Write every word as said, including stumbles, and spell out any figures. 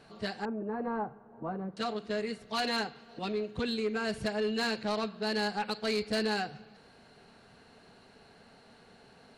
أمننا ونشرت رزقنا ومن كل ما سألناك ربنا أعطيتنا.